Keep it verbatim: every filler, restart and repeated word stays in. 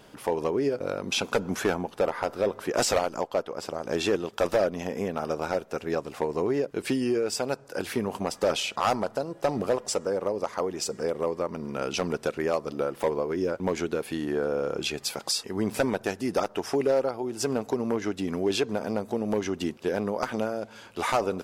الفوضوية باش نقدم فيها مقترحات غلق في أسرع الأوقات وأسرع الأجيال للقضاء نهائيا على ظاهرة الرياض الفوضوية. في سنة ألفين وخمسة عشر عامة تم غلق سبعين روضة، حوالي سبعين روضة من جملة الرياض الفوضوية الموجودة في جهة صفاقس. وين ثم تهديد على الطفولة راهو يلزمنا نكونوا موجودين، وواجبنا أن نكونوا موجودين، لأنه احنا الحاضن